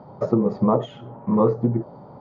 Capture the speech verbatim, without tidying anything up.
customers much, mostly because